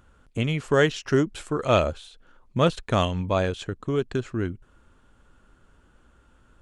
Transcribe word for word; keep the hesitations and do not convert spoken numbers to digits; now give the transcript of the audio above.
Any fresh troops for us must come by a circuitous route.